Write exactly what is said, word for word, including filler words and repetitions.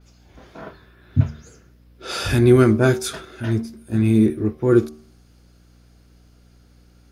And he went back to, and he, and he reported